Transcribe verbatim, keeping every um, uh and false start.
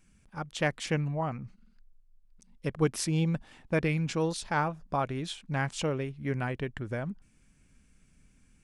Objection one. It would seem that angels have bodies naturally united to them.